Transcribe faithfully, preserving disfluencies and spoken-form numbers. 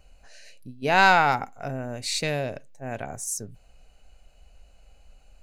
Ja e, się teraz